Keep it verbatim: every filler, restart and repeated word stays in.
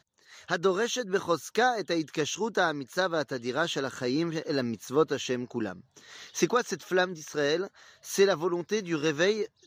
הדורשת בחוזקה את ההתקשרות האמיצה והתדירה של החיים אל המצוות השם כולם. C'est quoi cette flamme d'Israël? C'est la volonté du réveil